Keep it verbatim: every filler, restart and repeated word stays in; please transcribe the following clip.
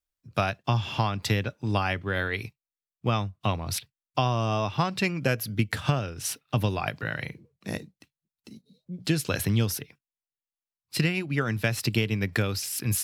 but a haunted library. Well, almost. A haunting that's because of a library. Just listen, you'll see. Today, we are investigating the ghosts in